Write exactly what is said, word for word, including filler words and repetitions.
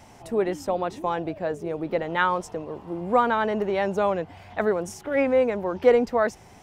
It is so much fun because, you know, we get announced and we're, we run on into the end zone and everyone's screaming and we're getting to our